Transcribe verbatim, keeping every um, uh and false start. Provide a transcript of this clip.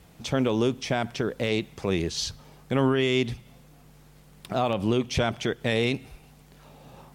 Turn to Luke chapter eight, please. I'm going to read out of Luke chapter eight.